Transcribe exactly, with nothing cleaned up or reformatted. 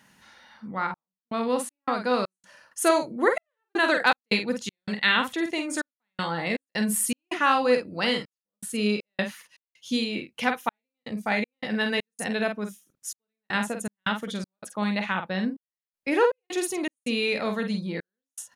Wow. Well, we'll see how it goes. So we're going to have another update with June after things are finalized and see how it went. See if he kept fighting and fighting, and then they just ended up with splitting assets in half, which is what's going to happen. It'll be interesting to see over the years